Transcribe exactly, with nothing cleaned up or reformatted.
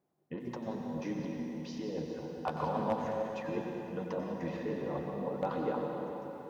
L'étendue du Piave a grandement fluctué, notamment du fait de leur nombre variable.